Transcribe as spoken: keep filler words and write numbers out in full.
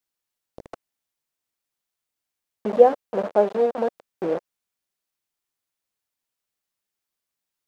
Я нахожу в Москве.